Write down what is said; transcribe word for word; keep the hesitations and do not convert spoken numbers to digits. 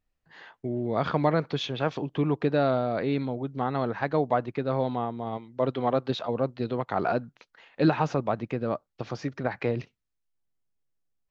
واخر مره انت مش مش عارف قلت له كده ايه موجود معانا ولا حاجه، وبعد كده هو ما ما برضه ما ردش او رد يا دوبك على قد. ايه اللي حصل بعد كده بقى؟ تفاصيل كده احكيها لي.